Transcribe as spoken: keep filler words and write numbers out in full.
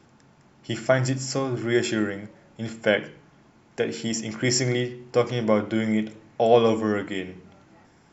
He finds it so reassuring, in fact, that he is increasingly talking about doing it all over again